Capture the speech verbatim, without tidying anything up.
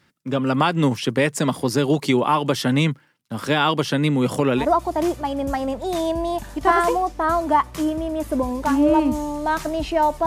גם למדנו שבעצם החוזה רוקי הוא ארבע שנים, אחרי ארבע שנים הוא יכול ללכת. Baru aku tadi mainin-mainin ini, kamu tahu nggak ini nih sebongkah lemak nih siapa?